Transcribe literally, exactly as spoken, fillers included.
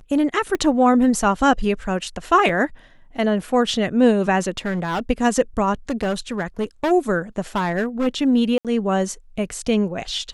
In an effort to warm himself up, he approached the fire, an unfortunate move as it turned out because it brought the ghost directly over the fire, which immediately was extinguished.